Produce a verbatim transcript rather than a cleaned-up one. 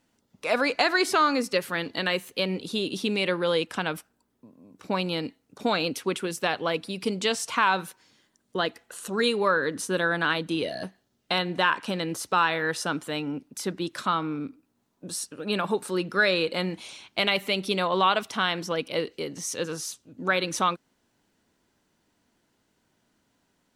every every song is different, and I and he he made a really kind of poignant point, which was that like you can just have like three words that are an idea, and that can inspire something to become, you know, hopefully great. And and I think, you know, a lot of times like it's as a writing song,